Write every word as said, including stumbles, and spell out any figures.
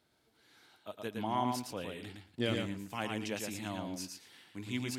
uh, that Moms played yeah. in Fighting Jesse Helms when he was